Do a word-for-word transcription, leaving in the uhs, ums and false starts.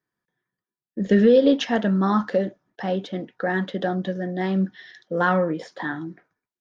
The village had a market patent granted under the name Lawrystown.